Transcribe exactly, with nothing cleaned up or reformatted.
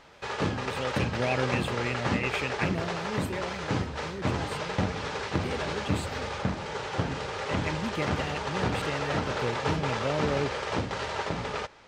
result in broader misery in our nation. I know, I was there, I heard, I heard you say it. I did, I heard you say it. And, and we get that, we understand that, but the, we want to borrow